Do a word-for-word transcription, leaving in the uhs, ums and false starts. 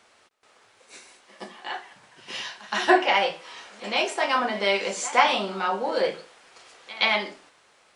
Okay, the next thing I'm going to do is stain my wood. And